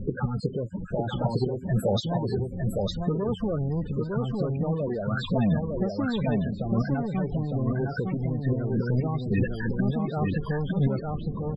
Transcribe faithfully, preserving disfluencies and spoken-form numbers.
the concept of false positive and false negative and false negative. For those who are new to this concept, know that we are explaining. Let's say you're hiking somewhere, not hiking somewhere, not taking into the exhausted. You see obstacles, you see obstacles,